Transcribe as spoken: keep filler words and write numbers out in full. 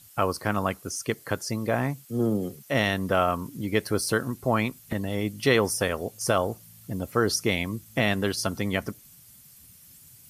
I was kind of like the skip cutscene guy. Mm. And um, you get to a certain point in a jail cell, cell in the first game, and there's something you have to